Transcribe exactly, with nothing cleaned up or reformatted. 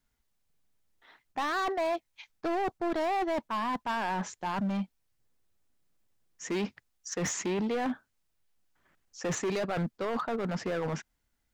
Dame tu puré de papas, dame. Sí, Cecilia. Cecilia Pantoja, conocida como